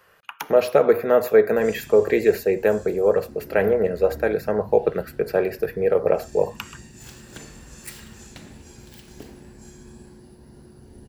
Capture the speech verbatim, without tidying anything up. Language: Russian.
Масштабы финансово-экономического кризиса и темпы его распространения застали самых опытных специалистов мира врасплох.